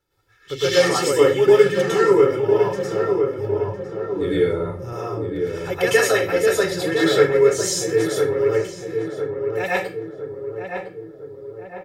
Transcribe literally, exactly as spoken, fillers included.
But then it's like, what did you do? What did you do? Yeah. Um, yeah. I guess I, I guess I just wish I knew what to say. Like,